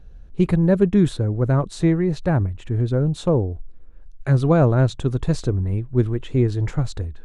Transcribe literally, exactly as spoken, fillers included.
he can never do so without serious damage to his own soul, as well as to the testimony with which he is entrusted.